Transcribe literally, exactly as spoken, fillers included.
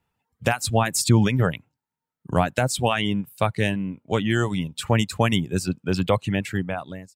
That's why it's still lingering, right? That's why in fucking, what year are we in? twenty twenty, there's a there's a documentary about Lance